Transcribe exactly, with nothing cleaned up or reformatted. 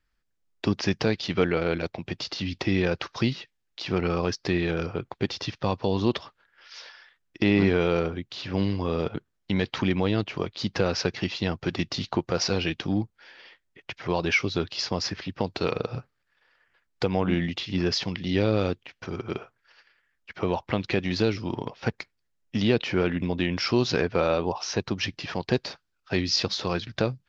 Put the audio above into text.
d'autres États qui veulent euh, la compétitivité à tout prix, qui veulent euh, rester euh, compétitifs par rapport aux autres et Ouais. euh, qui vont euh, y mettre tous les moyens, tu vois, quitte à sacrifier un peu d'éthique au passage et tout. Et tu peux voir des choses euh, qui sont assez flippantes, euh, notamment le- l'utilisation de l'I A. Tu peux, tu peux avoir plein de cas d'usage où, en fait, l'I A, tu vas lui demander une chose, elle va avoir cet objectif en tête, réussir ce résultat.